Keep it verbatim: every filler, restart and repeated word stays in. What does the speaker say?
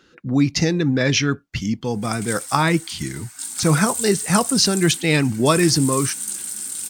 we tend to measure people by their I Q. So help me, help us understand what is emotion.